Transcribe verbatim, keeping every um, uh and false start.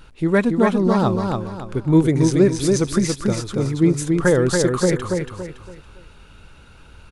He read it not aloud, but moving his lips as a priest does when he reads the prayers secreto.